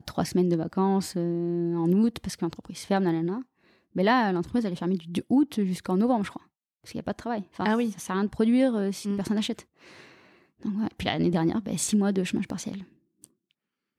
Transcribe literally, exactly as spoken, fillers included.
trois semaines de vacances euh, en août parce que l'entreprise ferme, nanana. Mais là, l'entreprise, elle est fermée du août jusqu'en novembre, je crois. Parce qu'il n'y a pas de travail. Enfin, ah oui. Ça ne sert à rien de produire euh, si mmh. personne n'achète. Donc, ouais. Puis l'année dernière, bah, six mois de chômage partiel.